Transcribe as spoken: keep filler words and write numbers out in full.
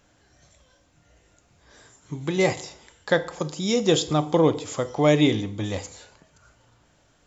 блядь как вот едешь напротив акварели блядь